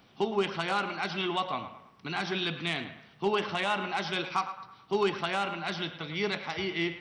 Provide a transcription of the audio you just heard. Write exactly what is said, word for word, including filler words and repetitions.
هو خيار من أجل الوطن، من أجل لبنان، هو خيار من أجل الحق، هو خيار من أجل التغيير الحقيقي